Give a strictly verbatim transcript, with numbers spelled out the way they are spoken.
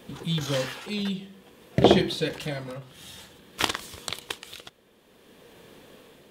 the Evo E chipset camera.